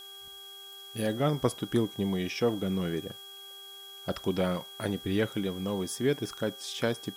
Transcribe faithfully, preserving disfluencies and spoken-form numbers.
Иоганн поступил к нему еще в Ганновере, откуда они приехали в Новый Свет искать счастье